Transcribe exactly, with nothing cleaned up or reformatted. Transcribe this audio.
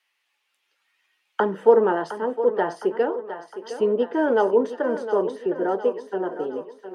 En forma de sal potàssica, s'indica en alguns trastorns fibròtics de la pell.